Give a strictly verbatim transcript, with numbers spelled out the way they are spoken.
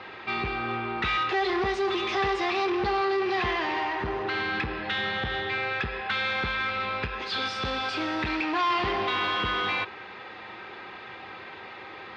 But it wasn't because I didn't know enough. I just looked too much.